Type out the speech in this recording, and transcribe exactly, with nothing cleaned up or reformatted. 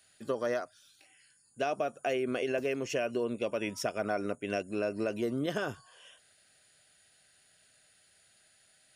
ito. Kaya dapat ay mailagay mo siya doon, kapatid, sa kanal na pinaglaglagyan niya.